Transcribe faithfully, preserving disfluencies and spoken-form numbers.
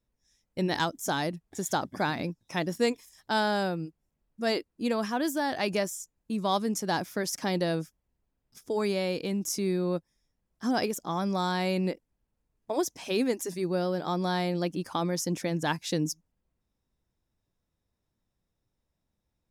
in the outside to stop crying kind of thing. Um, but, you know, how does that, I guess, evolve into that first kind of foray into, I don't know, I guess, online, almost payments, if you will, and online like e-commerce and transactions?